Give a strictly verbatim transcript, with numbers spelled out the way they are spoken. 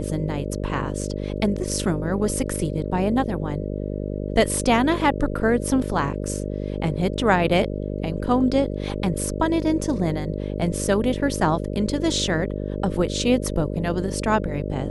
and nights passed, and this rumor was succeeded by another one, that Stana had procured some flax, and had dried it, and combed it, and spun it into linen, and sewed it herself into the shirt of which she had spoken over the strawberry beds.